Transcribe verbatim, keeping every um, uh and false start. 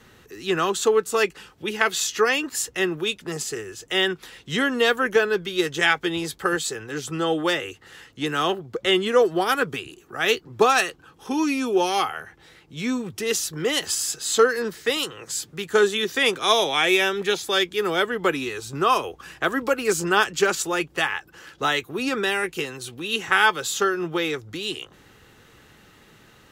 You know, so it's like we have strengths and weaknesses, and you're never going to be a Japanese person. There's no way, you know, and you don't want to be, right? But who you are, you dismiss certain things because you think, oh, I am just like, you know, everybody is. No, everybody is not just like that. Like, we Americans, we have a certain way of being.